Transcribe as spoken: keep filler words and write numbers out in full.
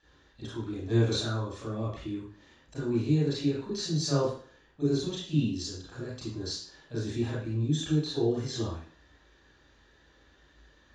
It will be a nervous hour for our Pew, though we hear that he acquits himself with as much ease and collectedness as if he had been used to it all his life.